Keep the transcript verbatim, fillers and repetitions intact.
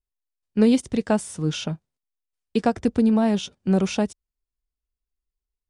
Но есть приказ свыше. И, как ты понимаешь, нарушать